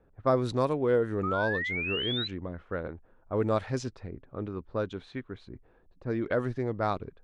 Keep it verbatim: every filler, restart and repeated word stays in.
If I was not aware of your knowledge and of your energy, my friend, I would not hesitate, under the pledge of secrecy, to tell you everything about it.